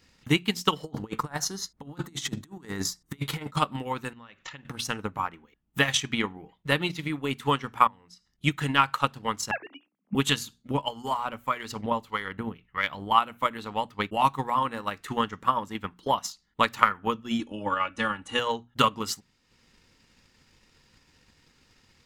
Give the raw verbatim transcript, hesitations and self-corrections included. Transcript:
They can still hold weight classes, but what they should do is they can't cut more than like ten percent of their body weight. That should be a rule. That means if you weigh two hundred pounds, you cannot cut to one seventy, which is what a lot of fighters in welterweight are doing, right? A lot of fighters in welterweight walk around at like two hundred pounds, even plus, like Tyron Woodley or uh, Darren Till, Douglas